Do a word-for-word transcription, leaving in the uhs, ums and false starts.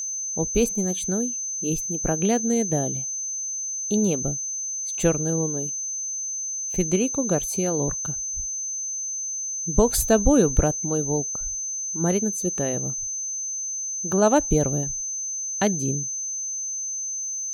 У песни ночной есть непроглядные дали и небо с черной луной. Федерико Гарсиа Лорка. Бог с тобою, брат мой волк. Марина Цветаева. Глава первая. Один.